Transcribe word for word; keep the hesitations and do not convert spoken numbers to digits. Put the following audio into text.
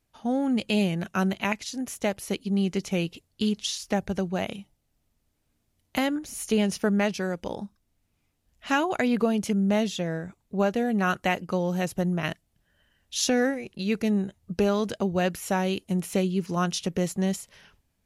hone in on the action steps that you need to take each step of the way. M stands for measurable. How are you going to measure whether or not that goal has been met? Sure, you can build a website and say you've launched a business,